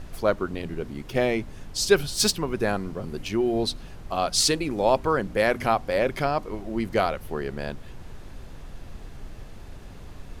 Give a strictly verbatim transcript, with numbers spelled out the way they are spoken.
Flappard and Andrew W K, System of a Down and Run the Jewels, uh, Cyndi Lauper and Bad Cop, Bad Cop. We've got it for you, man.